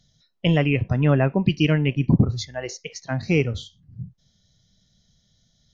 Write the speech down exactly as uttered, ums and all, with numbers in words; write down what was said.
En la liga española compitieron en equipos profesionales extranjeros.